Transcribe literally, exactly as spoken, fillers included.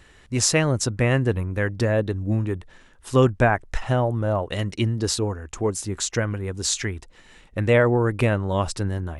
The assailants, abandoning their dead and wounded, flowed back pell-mell and in disorder towards the extremity of the street, and there were again lost in the night.